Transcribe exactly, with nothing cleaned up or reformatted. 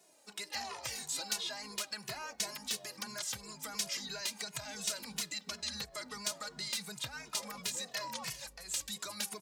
Get out, sun a shine but them dark and chip it. Man a swing from tree like a Tarzan with it. But the leper ground a brother even try come and visit. I speak on me for